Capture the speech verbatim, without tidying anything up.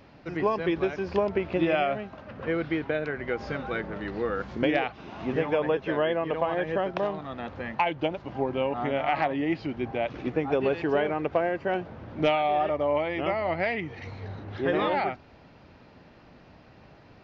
This is Lumpy. Simplex. This is Lumpy. Can yeah. you hear me? It would be better to go simplex if you were. Maybe yeah. You, you think they'll let you write on the fire truck, bro? On that thing. I've done it before, though. Uh, yeah, I had a Yaesu who did that. You think they'll let you write on the fire truck? No, I, I don't know. Hey, no, no hey. You know? Yeah.